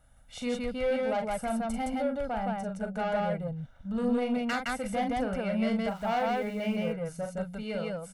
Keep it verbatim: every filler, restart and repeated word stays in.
She appeared like some tender plant of the garden, blooming accidentally amid the hardier natives of the fields.